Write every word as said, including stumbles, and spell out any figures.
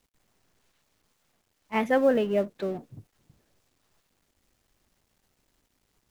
ऐसा बोलेगी अब तो।